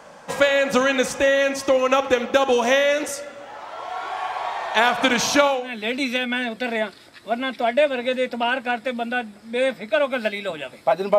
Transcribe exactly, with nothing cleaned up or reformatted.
Fans are in the stands throwing up them double hands after the show. Ladies, मैं उतर रहा वरना ਤੁਹਾਡੇ ਵਰਗੇ ਦੇ ਇਤਬਾਰ ਕਰਤੇ ਬੰਦਾ ਬੇਫਿਕਰ ਹੋ ਕੇ ਜ਼ਲੀਲ ਹੋ ਜਾਵੇ।